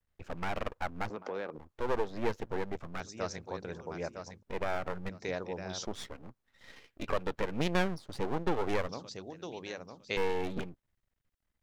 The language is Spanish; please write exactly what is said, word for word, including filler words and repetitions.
difamar a más no poder, ¿no? Todos los días te podían difamar si estabas en contra del gobierno, ¿no? Era realmente algo muy sucio, ¿no? Y cuando termina su segundo gobierno, su segundo gobierno eh, y